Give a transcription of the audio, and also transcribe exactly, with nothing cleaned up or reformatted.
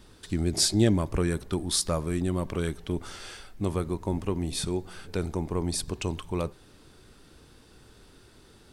Więc nie ma projektu ustawy i nie ma projektu nowego kompromisu. Ten kompromis z początku lat